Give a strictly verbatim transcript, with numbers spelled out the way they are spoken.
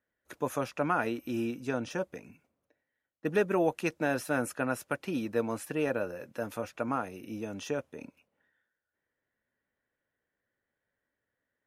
på första maj i Jönköping. Det blev bråkigt när Svenskarnas parti demonstrerade den första maj i Jönköping.